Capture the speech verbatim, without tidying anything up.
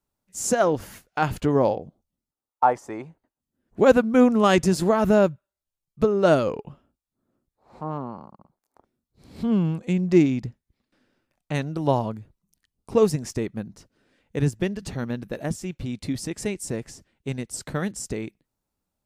itself, after all. I see. Where the moonlight is rather below. Hmm. Hmm, indeed. End log. Closing statement. It has been determined that S C P twenty-six eighty-six, in its current state,